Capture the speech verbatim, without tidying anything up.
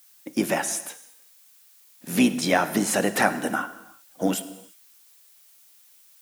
i väst. Vidja visade tänderna. Hon